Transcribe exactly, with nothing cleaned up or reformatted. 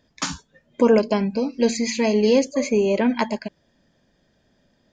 Por lo tanto, los israelíes decidieron atacar.